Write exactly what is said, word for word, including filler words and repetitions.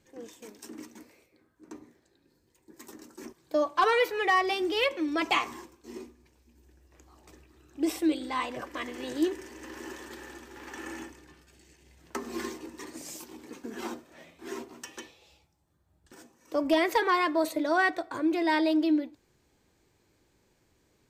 तो अब हम इसमें डालेंगे मटर। बिस्मिल्लाहिर्रहमानिर्रहीम। तो गैस हमारा बहुत स्लो है तो हम जला लेंगे मिर्च।